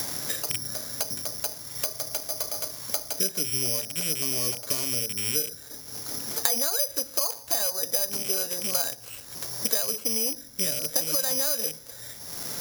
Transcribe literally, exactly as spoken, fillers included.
This is more, this is more prominent than this. I noticed the soft palette doesn't do it as much. Is that what you mean? Yeah. That's, that's what I noticed.